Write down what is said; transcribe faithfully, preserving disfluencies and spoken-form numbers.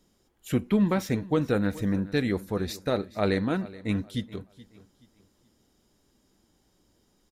Su tumba se encuentra en el Cementerio Forestal Alemán en Quito.